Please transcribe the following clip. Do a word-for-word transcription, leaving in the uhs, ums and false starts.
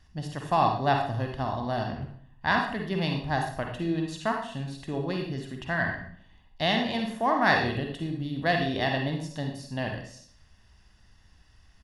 Mister Fogg left the hotel alone, after giving Passepartout instructions to await his return, and inform Iouda to be ready at an instant's notice.